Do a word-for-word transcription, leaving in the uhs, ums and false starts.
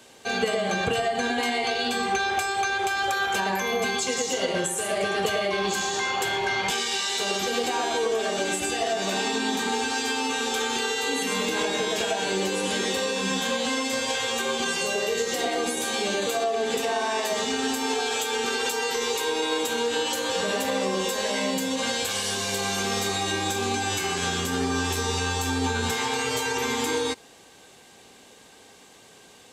Dano para no meri, kako biće žele sve da deliš, to da kako rade sve meni, izgleda kako je zbog. Zoveš ženu si je koji grad,